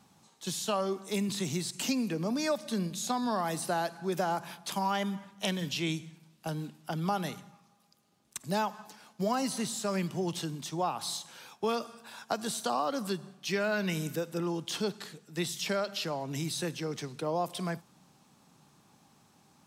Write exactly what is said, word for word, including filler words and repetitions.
to sow into his kingdom. And we often summarize that with our time, energy, and, and money. Now, why is this so important to us? Well, at the start of the journey that the Lord took this church on, he said, you're to go after my